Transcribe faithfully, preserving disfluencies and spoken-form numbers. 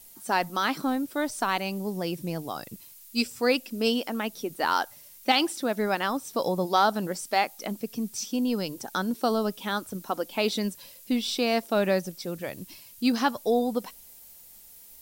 outside my home for a sighting will leave me alone. You freak me and my kids out. Thanks to everyone else for all the love and respect and for continuing to unfollow accounts and publications who share photos of children. You have all the